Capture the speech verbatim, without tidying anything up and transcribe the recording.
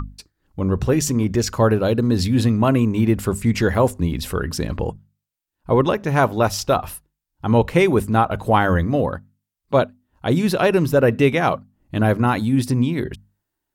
when replacing a discarded item is using money needed for future health needs, for example. I would like to have less stuff. I'm okay with not acquiring more, but I use items that I dig out and I have not used in years.